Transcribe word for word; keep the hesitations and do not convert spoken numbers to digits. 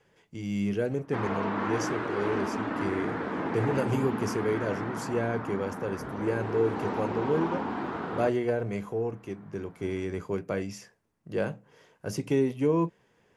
Y realmente me enorgullece poder decir que tengo un amigo que se va a ir a Rusia, que va a estar estudiando y que cuando vuelva va a llegar mejor que de lo que dejó el país, ¿ya? Así que yo